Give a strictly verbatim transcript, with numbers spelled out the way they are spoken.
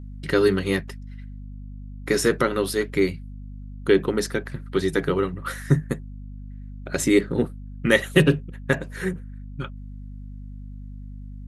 complicado, imagínate. Que sepan, no sé, que, que comes caca, pues sí está cabrón, ¿no? Así, un-